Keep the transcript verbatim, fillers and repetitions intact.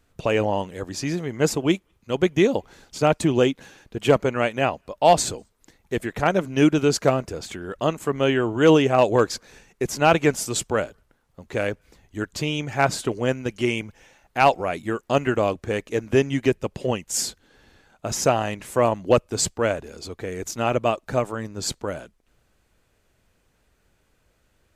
play along every season. If you miss a week, no big deal. It's not too late to jump in right now. But also, if you're kind of new to this contest or you're unfamiliar really how it works, it's not against the spread, okay? Your team has to win the game outright, your underdog pick, and then you get the points assigned from what the spread is, okay? It's not about covering the spread.